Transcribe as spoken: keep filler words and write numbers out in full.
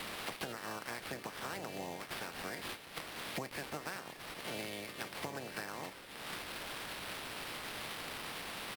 that are actually behind the wall accessories, which is the valve, a, a plumbing valve.